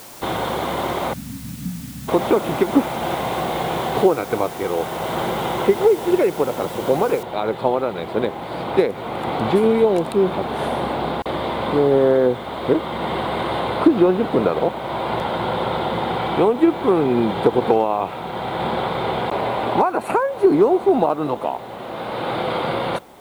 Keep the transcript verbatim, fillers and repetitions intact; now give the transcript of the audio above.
こっちは結局こうなってますけど、結局いちじかんいっぽんだからそこまであれ変わらないですよね。でじゅうよんふんはち、えー、えくじよんじゅっぷんだろ。よんじゅっぷんってことはまださんじゅうよんふんもあるのか。